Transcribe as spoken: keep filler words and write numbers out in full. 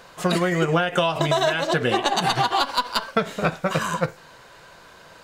From New England, whack off means masturbate.